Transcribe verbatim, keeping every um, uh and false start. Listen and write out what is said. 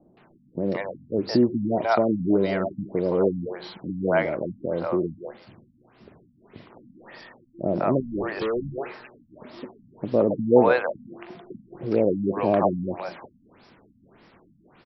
And it, it's usually not fun to be around people that are yeah, like that too. Um, I'm going to about a boy that had a good problem with